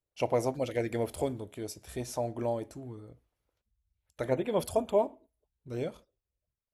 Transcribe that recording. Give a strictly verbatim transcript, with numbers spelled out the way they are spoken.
Genre par exemple, moi j'ai regardé Game of Thrones, donc euh, c'est très sanglant et tout. euh. T'as regardé Game of Thrones toi, d'ailleurs?